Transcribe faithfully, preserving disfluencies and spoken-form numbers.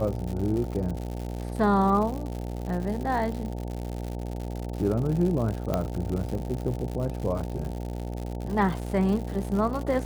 As músicas. São, é verdade. Tirando os vilões, claro, que os vilões sempre tem que ser um pouco mais forte, né? Ah, sempre, senão não tem